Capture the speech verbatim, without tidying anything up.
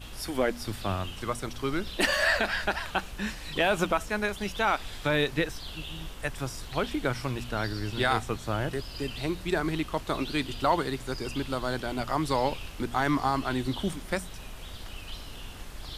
zu weit zu fahren. Sebastian Ströbel? Ja, Sebastian, der ist nicht da, weil der ist etwas häufiger schon nicht da gewesen ja, in letzter Zeit. Der, der hängt wieder am Helikopter und dreht. Ich glaube, ehrlich gesagt, der ist mittlerweile da in der Ramsau mit einem Arm an diesem Kufen fest.